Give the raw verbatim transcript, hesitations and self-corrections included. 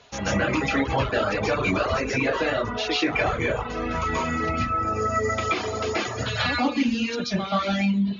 ninety-three point nine W L I T F M, Chicago. Helping you to find